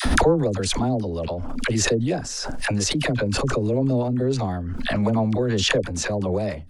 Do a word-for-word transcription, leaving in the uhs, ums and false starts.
Poor brother smiled a little, but he said yes, and the sea captain took the little mill under his arm and went on board his ship and sailed away.